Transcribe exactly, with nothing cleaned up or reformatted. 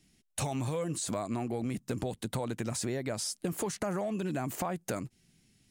Tom Hearns va, någon gång mitten på åttiotalet i Las Vegas. Den första ronden i den fighten.